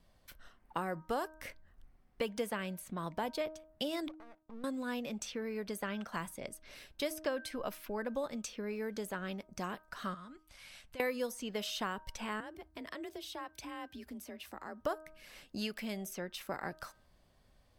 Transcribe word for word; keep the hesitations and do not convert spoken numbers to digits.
Our book, Big Design, Small Budget, and online interior design classes. Just go to affordable interior design dot com. There you'll see the shop tab, and under the shop tab, you can search for our book. You can search for our